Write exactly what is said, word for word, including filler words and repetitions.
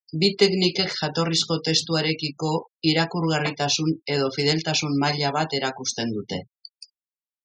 Bi teknikek jatorrizko testuarekiko irakurgarritasun edo fideltasun maila bat erakusten dute.